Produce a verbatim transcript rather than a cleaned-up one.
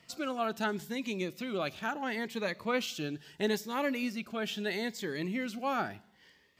I spent a lot of time thinking it through, like, how do I answer that question? And it's not an easy question to answer, and here's why.